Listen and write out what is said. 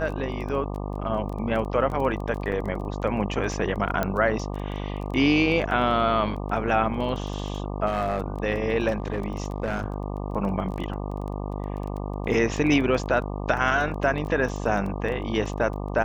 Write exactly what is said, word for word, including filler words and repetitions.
leído uh, mi autora favorita que me gusta mucho, se llama Anne Rice, y um, hablábamos uh, de la entrevista con un vampiro. Ese libro está tan, tan interesante y está